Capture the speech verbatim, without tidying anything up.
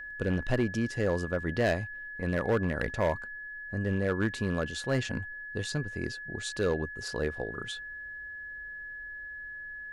but in the petty details of every day, in their ordinary talk, and in their routine legislation, their sympathies were still with the slaveholders.